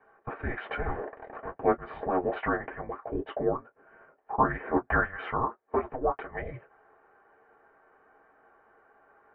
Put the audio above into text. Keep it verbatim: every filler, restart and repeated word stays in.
The Thieves, too. Replied Missus Lamwell, staring at him with cold scorn. Pray, how dare you, sir, utter the word to me?